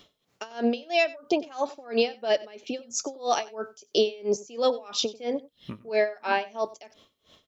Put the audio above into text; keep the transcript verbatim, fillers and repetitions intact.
Um, mainly I've worked in California, but my field school, I worked in Selah, Washington, Mhm. where I helped